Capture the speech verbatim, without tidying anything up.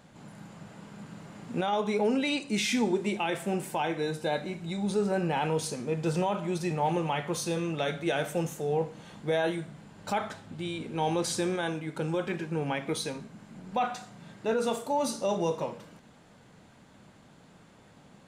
Now the only issue with the iPhone five is that it uses a nano SIM. It does not use the normal micro SIM like the iPhone four, where you cut the normal SIM and you convert it into a micro SIM. But there is of course a workaround.